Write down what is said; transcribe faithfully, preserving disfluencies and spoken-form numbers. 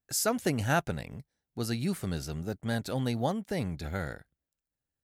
Something happening was a euphemism that meant only one thing to her.